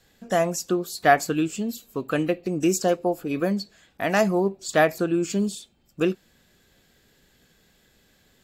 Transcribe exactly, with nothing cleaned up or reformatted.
Thanks to Stat Solutions for conducting this type of events, and I hope Stat Solutions will